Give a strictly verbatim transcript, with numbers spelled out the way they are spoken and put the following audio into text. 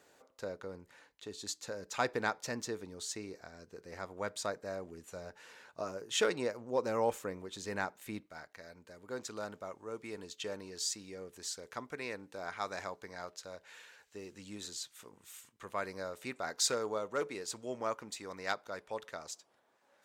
Uh, go and just, just uh, type in Apptentive and you'll see uh, that they have a website there with uh, uh, showing you what they're offering, which is in-app feedback. And uh, we're going to learn about Roby and his journey as C E O of this uh, company and uh, how they're helping out uh, the, the users for, for providing uh, feedback. So uh, Roby, it's a warm welcome to you on the App Guy podcast.